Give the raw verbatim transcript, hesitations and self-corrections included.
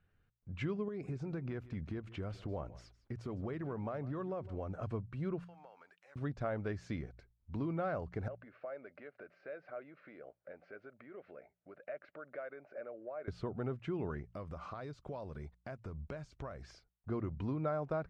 Jewelry isn't a gift you give just once. It's a way to remind your loved one of a beautiful moment every time they see it. Blue Nile can help you find the gift that says how you feel and says it beautifully, with expert guidance and a wide assortment of jewelry of the highest quality at the best price. Go to Blue Nile dot